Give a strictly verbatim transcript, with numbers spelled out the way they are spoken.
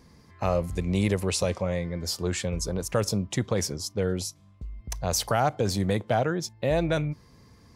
of the need of recycling and the solutions. And it starts in two places. There's uh, scrap as you make batteries, and then